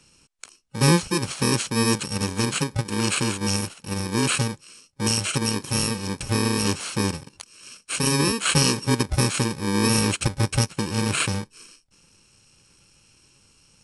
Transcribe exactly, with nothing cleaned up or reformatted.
These were the first words out of Vincent Puglisi's mouth in a recent national call on pro-life freedom. So I won't say who the person was to protect the innocent,